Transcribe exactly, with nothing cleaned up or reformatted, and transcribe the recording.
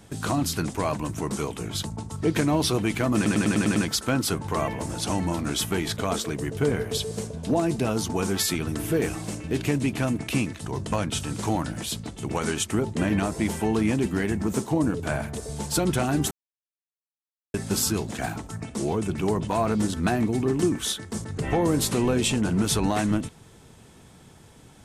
a constant problem for builders. It can also become an, an, an, an expensive problem as homeowners face costly repairs. Why does weather sealing fail? It can become kinked or bunched in corners. The weather strip may not be fully integrated with the corner pad. Sometimes the sill cap, or the door bottom is mangled or loose. Poor installation and misalignment